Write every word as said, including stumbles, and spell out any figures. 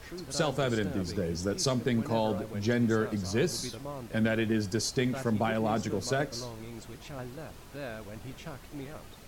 self-evident these days that something called gender exists and that it is distinct from biological sex? Which I left there when he chucked me out.